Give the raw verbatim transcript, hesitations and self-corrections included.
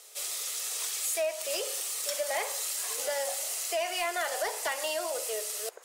சேர்த்து இதில் இந்த தேவையான அளவு தண்ணியும் ஊற்றி வச்சுருவோம்.